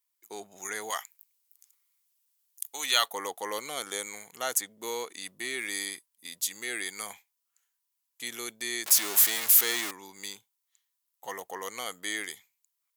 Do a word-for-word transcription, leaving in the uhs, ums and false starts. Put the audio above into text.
òbúrẹ́wà. Ó ya kọ̀lọ̀kọ̀lọ̀ náà lẹ́nu láti gbọ́ ìbéèrè ìjímèrè náà. Kí ló dé tí o fi ń fẹ́ ìrù mi? Kọ̀lọ̀kọ̀lọ̀ náà béèrè.